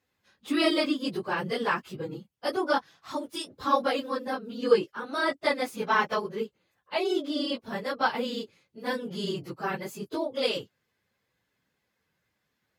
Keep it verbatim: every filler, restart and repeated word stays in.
ꯖꯨꯋꯦꯜꯂꯔꯤꯒꯤ ꯗꯨꯀꯥꯟꯗ ꯂꯥꯛꯈꯤꯕꯅꯤ ꯑꯗꯨꯒ ꯍꯧꯖꯤꯛ ꯐꯥꯎꯕ ꯑꯩꯉꯣꯟꯗ ꯃꯤꯑꯣꯏ ꯑꯃꯠꯇꯅ ꯁꯦꯕꯥ ꯇꯧꯗ꯭ꯔꯤ꯫ ꯑꯩꯒꯤ ꯐꯅꯕ ꯑꯩ ꯅꯪꯒꯤ ꯗꯨꯀꯥꯟ ꯑꯁꯤ ꯇꯣꯛꯂꯦ꯫